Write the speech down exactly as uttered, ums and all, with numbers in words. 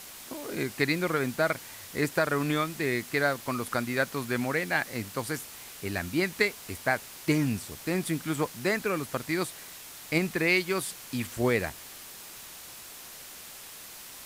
¿no? eh, queriendo reventar esta reunión de que era con los candidatos de Morena. Entonces el ambiente está tenso, tenso incluso dentro de los partidos, entre ellos y fuera.